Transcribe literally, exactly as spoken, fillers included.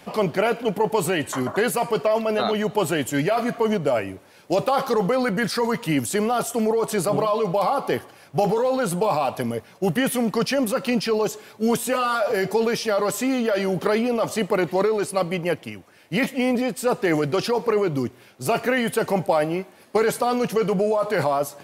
Конкретну пропозицію. Ти запитав мене так. мою позицію. Я відповідаю. Отак робили більшовики. В сімнадцятому році забрали в багатих, бо боролись з багатими. У підсумку чим закінчилось? Уся колишня Росія і Україна всі перетворились на бідняків. Їхні ініціативи до чого приведуть? Закриються компанії, перестануть видобувати газ,